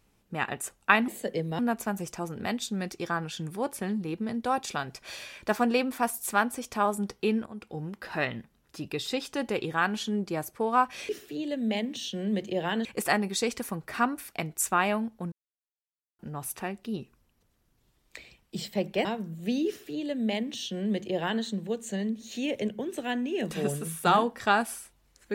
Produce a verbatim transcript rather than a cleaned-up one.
Mehr als hundertzwanzigtausend Menschen mit iranischen Wurzeln leben in Deutschland. Davon leben fast zwanzigtausend in und um Köln. Die Geschichte der iranischen Diaspora viele Menschen mit Iran ist eine Geschichte von Kampf, Entzweiung und Nostalgie. Ich vergesse, wie viele Menschen mit iranischen Wurzeln hier in unserer Nähe wohnen. Das ist saukrass.